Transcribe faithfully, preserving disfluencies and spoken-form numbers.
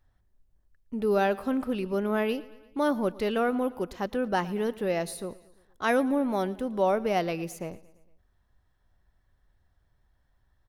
দুৱাৰখন খুলিব নোৱাৰি মই হোটেলৰ মোৰ কোঠাটোৰ বাহিৰত ৰৈ আছো আৰু মোৰ মনটো বৰ বেয়া লাগিছে।